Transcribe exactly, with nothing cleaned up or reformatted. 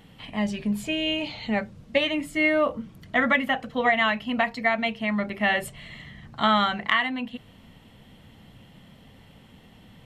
As you can see, in a bathing suit. Everybody's at the pool right now. I came back to grab my camera because um, Adam and Kate